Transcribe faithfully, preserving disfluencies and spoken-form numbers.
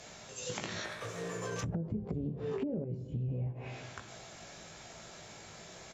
сваты три, первая серия.